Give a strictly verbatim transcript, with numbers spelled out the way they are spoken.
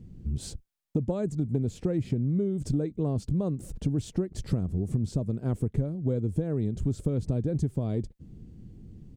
The Biden administration moved late last month to restrict travel from southern Africa, where the variant was first identified.